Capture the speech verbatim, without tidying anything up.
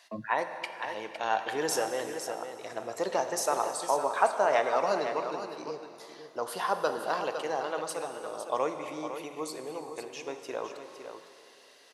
معاك هيبقى غير زمان بصراحة، يعني لمّا ترجع تسأل على أصحابك حتى يعني أراهن برضه إن في إيه، لو في حبّة من أهلك كده يعني أنا مثلًا قرايبي في في جزء منهم ما كلمتوش بقى لي كتير أوي.